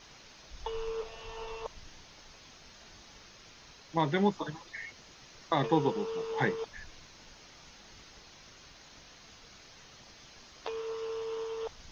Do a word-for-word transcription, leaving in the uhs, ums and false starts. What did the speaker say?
まあ、でも、あ、どうぞどうぞ。はい。